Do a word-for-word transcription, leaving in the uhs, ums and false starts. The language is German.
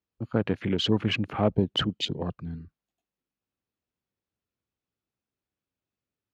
der philosophischen Fabel zuzuordnen.